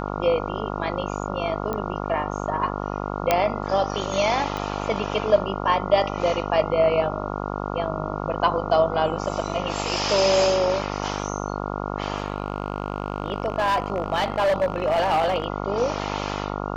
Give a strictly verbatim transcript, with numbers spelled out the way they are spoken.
jadi manisnya tuh lebih kerasa dan rotinya sedikit lebih padat daripada yang yang bertahun-tahun lalu sempet ngehits itu. Itu Kak, cuman kalau mau beli oleh-oleh itu